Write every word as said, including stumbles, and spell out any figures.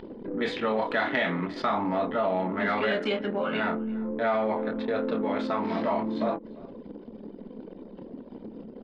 Vi skulle åka hem samma dag. Men jag skulle till Göteborg. Ja, jag åker till Göteborg samma dag. Så att